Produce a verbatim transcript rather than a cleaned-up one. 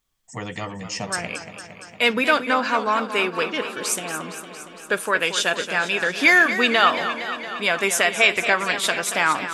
where the government shuts it Right. down. And we don't know how long they waited for Sam before they shut it down either. Here we know. You know, they said, hey, the government shut us down.